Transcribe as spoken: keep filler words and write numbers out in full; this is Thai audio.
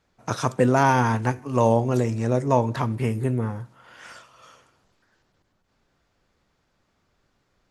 อะคาเปลล่านักร้องอะไรอย่างเงี้ยแล้วลองทำเพลงขึ้นมา